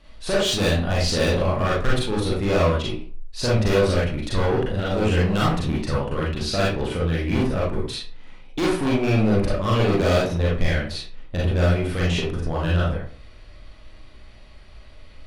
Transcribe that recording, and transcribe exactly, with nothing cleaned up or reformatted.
Such then, I said, are our principles of theology. Some tales are to be told, and others are not to be told, or disciples from their youth upwards, if we mean them to honor the gods and their parents, and to value friendship with one another.